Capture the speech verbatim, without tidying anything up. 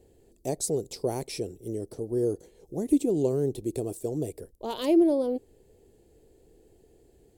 excellent traction in your career. Where did you learn to become a filmmaker? Well, I'm an alum.